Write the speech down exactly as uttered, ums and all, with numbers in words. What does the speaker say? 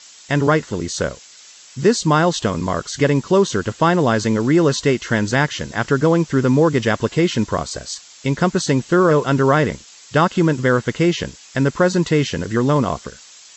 And rightfully so. This milestone marks getting closer to finalizing a real estate transaction after going through the mortgage application process, encompassing thorough underwriting, document verification, and the presentation of your loan offer.